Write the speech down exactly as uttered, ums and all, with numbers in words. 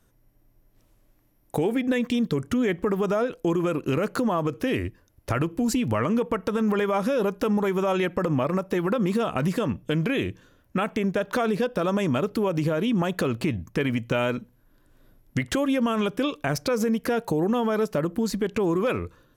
Covid nineteen தொற்று ஏற்படுவதால் ஒருவர் இறக்கும் ஆபத்து தடுப்பூசி வழங்கப்பட்டதன் விளைவாக இரத்தம் உறைவதால் ஏற்படும் மரணத்தை விட மிக அதிகம் என்று நாட்டின் தற்காலிக தலைமை மருத்துவ அதிகாரி மைக்கேல் கிட் தெரிவித்தார். விக்டோரியா மாநிலத்தில் ஆஸ்ட்ராசெனிகா கொரோனா வைரஸ் தடுப்பூசி பெற்ற ஒருவர்